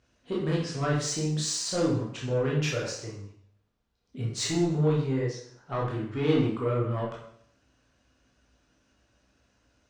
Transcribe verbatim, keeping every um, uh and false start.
It makes life seem so much more interesting. In two more years, I'll be really grown up.